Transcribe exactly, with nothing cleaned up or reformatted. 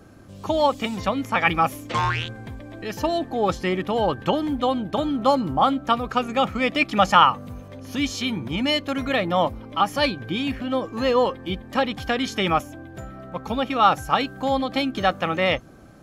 こうテンション下がります。そうこうしているとどんどんどんどんマンタの数が増えてきました。水深にメートルぐらいの浅いリーフの上を行ったり来たりしています。この日は最高の天気だったので